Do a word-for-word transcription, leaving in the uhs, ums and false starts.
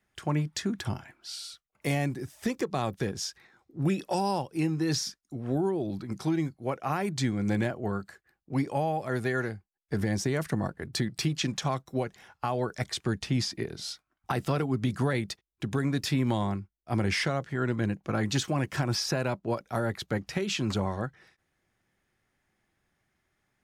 twenty-two times. And think about this. We all in this world, including what I do in the network, we all are there to advance the aftermarket, to teach and talk what our expertise is. I thought it would be great to bring the team on. I'm going to shut up here in a minute, but I just want to kind of set up what our expectations are.